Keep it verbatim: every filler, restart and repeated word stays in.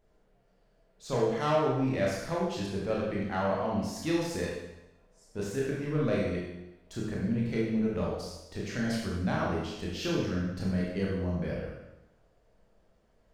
So how are we as coaches developing our own skill set specifically related to communicating with adults to transfer knowledge to children to make everyone better?